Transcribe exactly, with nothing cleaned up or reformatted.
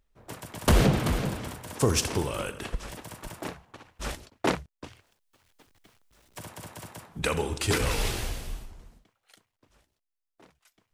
First blood. Double kill.